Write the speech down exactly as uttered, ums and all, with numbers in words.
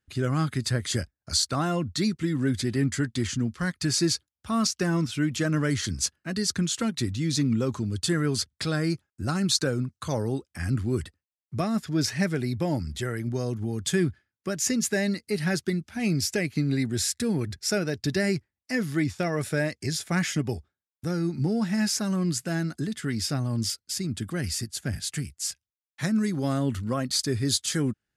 Molecular architecture, a style deeply rooted in traditional practices passed down through generations and is constructed using local materials, clay, limestone, coral and wood. Bath was heavily bombed during World War Two, but since then it has been painstakingly restored so that today every thoroughfare is fashionable, though more hair salons than literary salons seem to grace its fair streets. Henry Wilde writes to his children,